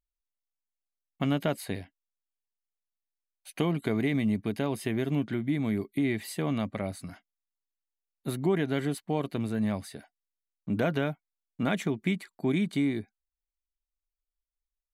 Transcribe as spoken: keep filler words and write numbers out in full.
Аннотация. Столько времени пытался вернуть любимую, и все напрасно. С горя даже спортом занялся. Да-да, начал пить, курить и...